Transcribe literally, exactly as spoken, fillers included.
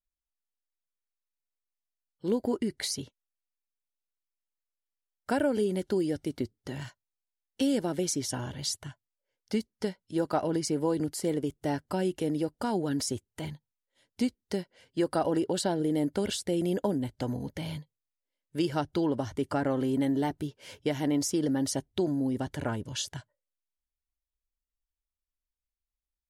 Luku yksi. Karoliine tuijotti tyttöä. Eeva Vesisaaresta. Tyttö, joka olisi voinut selvittää kaiken jo kauan sitten. Tyttö, joka oli osallinen Torsteinin onnettomuuteen. Viha tulvahti Karoliinen läpi ja hänen silmänsä tummuivat raivosta.